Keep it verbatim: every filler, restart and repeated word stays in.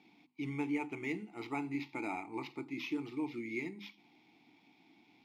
Immediatament es van disparar les peticions dels oients